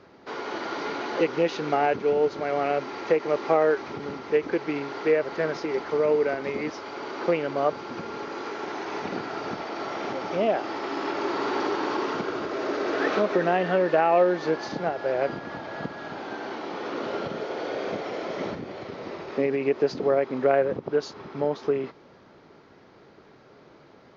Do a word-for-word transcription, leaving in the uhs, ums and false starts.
ignition modules. Might want to take them apart. They could be, they have a tendency to corrode on these. Clean them up. Yeah. So for nine hundred dollars, it's not bad. Maybe get this to where I can drive it this mostly